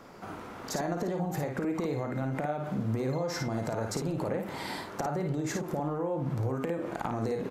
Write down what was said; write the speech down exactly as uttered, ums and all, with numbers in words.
চায়নাতে যখন ফ্যাক্টরিতে এই হটগানটা বের হওয়ার সময় তারা চেকিং করে, তাদের দুইশো পনেরো ভোল্টে আমাদের